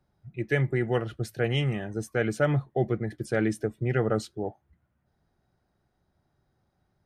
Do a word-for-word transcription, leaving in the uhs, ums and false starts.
и темпы его распространения застали самых опытных специалистов мира врасплох.